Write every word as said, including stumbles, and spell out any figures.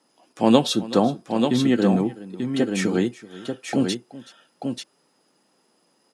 Pendant ce temps, Emi Reno, capturé, continue